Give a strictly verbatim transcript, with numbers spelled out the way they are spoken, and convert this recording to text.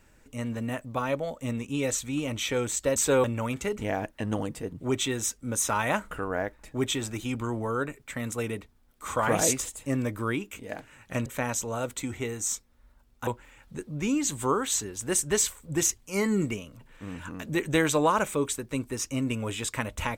in the Net Bible, in the E S V, and shows steadso anointed. Yeah, anointed. Which is Messiah. Correct. Which is the Hebrew word translated Christ, Christ. in the Greek. Yeah. And fast love to his... Uh, th- these verses, this this this ending, mm-hmm. th- there's a lot of folks that think this ending was just kind of tacked